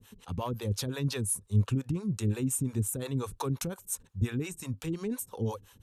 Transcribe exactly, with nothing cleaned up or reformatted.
about their challenges, including delays in the signing of contracts, delays in payments, or